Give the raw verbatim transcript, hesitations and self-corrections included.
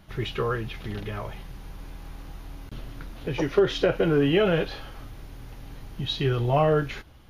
pre-storage for your galley. As you first step into the unit, you see the large